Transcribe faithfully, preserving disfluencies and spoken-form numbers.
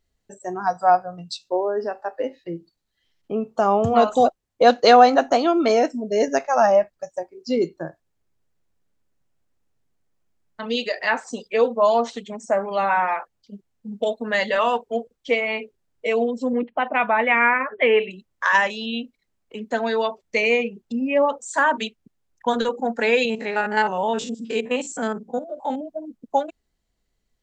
sendo razoavelmente boa, já tá perfeito. Então, eu, Nossa, tô, eu, eu ainda tenho mesmo, desde aquela época, você acredita? amiga, é assim, eu gosto de um celular um pouco melhor porque eu uso muito para trabalhar nele. Aí, então eu optei e eu, sabe, quando eu comprei, entrei lá na loja, fiquei pensando como, como, como